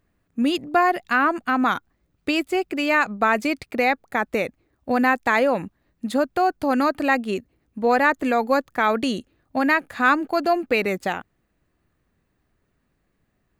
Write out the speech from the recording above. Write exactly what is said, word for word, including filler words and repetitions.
ᱢᱤᱫ ᱵᱟᱨ ᱟᱢ ᱟᱢᱟᱜ ᱯᱮᱪᱮᱠ ᱨᱮᱭᱟᱜ ᱵᱟᱡᱮᱴ ᱠᱨᱟᱣ ᱠᱟᱛᱮᱫ ᱚᱱᱟ ᱛᱟᱭᱚᱢ ᱡᱷᱚᱛᱚ ᱛᱷᱚᱱᱚᱛ ᱞᱟᱹᱜᱤᱫ ᱵᱚᱨᱟᱛ ᱞᱚᱜᱚᱫ ᱠᱟᱹᱣᱰᱤ ᱚᱱᱟ ᱠᱷᱟᱢ ᱠᱚᱫᱚᱢ ᱯᱮᱨᱮᱪᱟ ᱾